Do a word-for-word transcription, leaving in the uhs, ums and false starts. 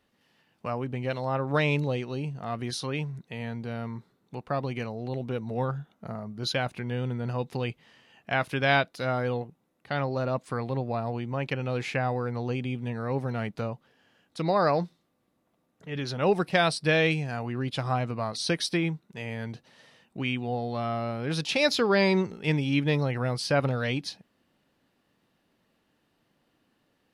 Well, we've been getting a lot of rain lately, obviously, and um, we'll probably get a little bit more uh, this afternoon, and then hopefully after that uh, it'll kind of let up for a little while. We might get another shower in the late evening or overnight, though. Tomorrow, it is an overcast day. Uh, we reach a high of about sixty, and we will, uh, there's a chance of rain in the evening, like around seven or eight.